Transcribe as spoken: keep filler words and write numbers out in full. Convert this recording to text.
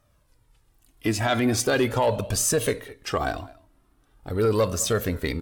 is having a study called the Pacific Trial. I really love the surfing theme.